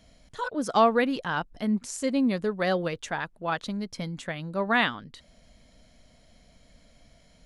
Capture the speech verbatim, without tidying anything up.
Tot was already up and sitting near the railway track watching the tin train go round.